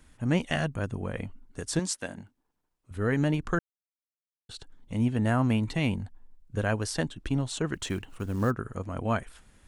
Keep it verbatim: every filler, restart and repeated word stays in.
I may add, by the way, that since then, very many persons and even now maintain that I was sent to penal servitude for the murder of my wife.